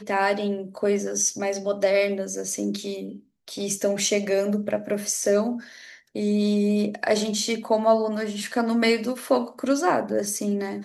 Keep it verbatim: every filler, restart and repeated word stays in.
implementarem coisas mais modernas, assim, que, que estão chegando para a profissão. E a gente, como aluno, a gente fica no meio do fogo cruzado, assim, né?